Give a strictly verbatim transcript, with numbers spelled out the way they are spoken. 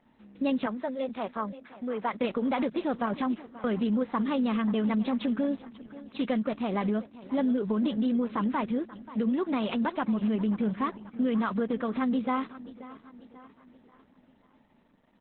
Nhanh chóng dâng lên thẻ phòng, mười vạn tệ cũng đã được tích hợp vào trong, bởi vì mua sắm hay nhà hàng đều nằm trong chung cư. Chỉ cần quẹt thẻ là được. Lâm Ngự vốn định đi mua sắm vài thứ, đúng lúc này anh bắt gặp một người bình thường khác, người nọ vừa từ cầu thang đi ra.